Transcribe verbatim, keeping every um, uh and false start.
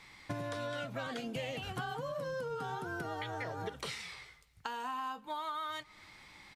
Running game. Oh, oh, oh. I want